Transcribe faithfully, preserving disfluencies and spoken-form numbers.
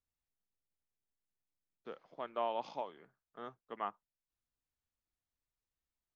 对，换到了皓月。嗯，干嘛？